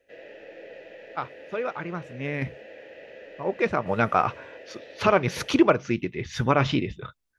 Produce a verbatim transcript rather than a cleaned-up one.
あ、それはありますね。まあオッケーさんもなんか、すさらにスキルまでついてて素晴らしいですよ。